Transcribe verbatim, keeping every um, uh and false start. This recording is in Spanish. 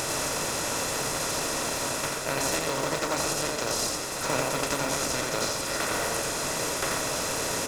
Sí, un poquito más cerca. Un poquito más cerca.